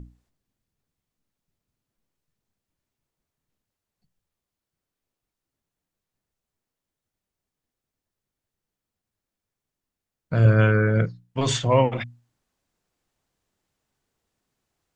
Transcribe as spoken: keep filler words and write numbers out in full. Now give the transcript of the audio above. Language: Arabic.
أه بص هو